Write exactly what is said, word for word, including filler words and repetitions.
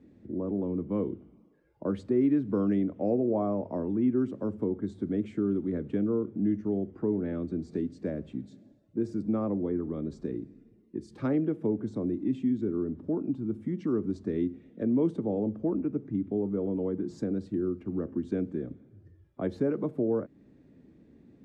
let alone a vote. Our state is burning, all the while our leaders are focused to make sure that we have gender-neutral pronouns in state statutes. This is not a way to run a state. It's time to focus on the issues that are important to the future of the state, and most of all, important to the people of Illinois that sent us here to represent them. I've said it before,